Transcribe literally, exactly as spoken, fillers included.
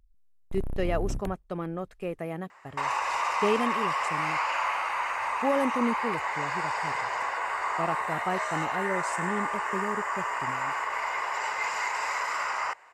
Tyttöjä uskomattoman notkeita ja näppäriä. Teidän iloksenne. Puolen tunnin kuluttua, hyvät herrat. Varatkaa paikkanne ajoissa niin, ette joudu pettymään.